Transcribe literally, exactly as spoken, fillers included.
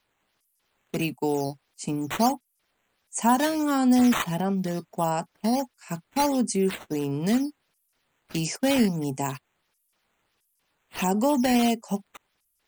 그리고 친척, 사랑하는 사람들과 더 가까워질 수 있는 기회입니다. 작업에